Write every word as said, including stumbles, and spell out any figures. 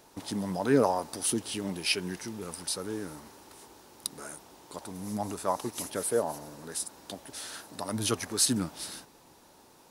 Qui m'ont demandé, alors pour ceux qui ont des chaînes YouTube, vous le savez, euh, bah, quand on nous demande de faire un truc, tant qu'à faire, on laisse, tant que, dans la mesure du possible,